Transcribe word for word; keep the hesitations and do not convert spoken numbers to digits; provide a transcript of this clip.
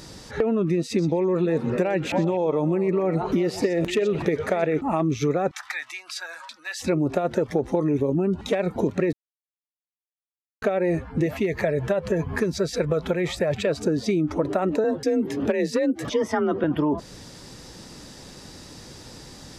Unul din simbolurile dragi nouă românilor este cel pe care am jurat credință nestrămutată poporului român, chiar cu preț care de fiecare dată când se sărbătorește această zi importantă sunt prezent. Ce înseamnă pentru